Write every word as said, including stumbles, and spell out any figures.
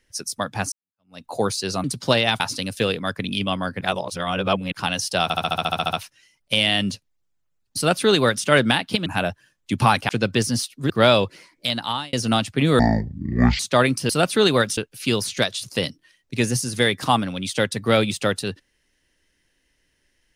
at Smart Passive like courses on to play fasting, affiliate marketing, email marketing, outlaws are on about kind of stuff. And so that's really where it started. Matt came in how to do podcasts for the business really grow. And I, as an entrepreneur, starting to, so that's really where it feels stretched thin, because this is very common. When you start to grow, you start to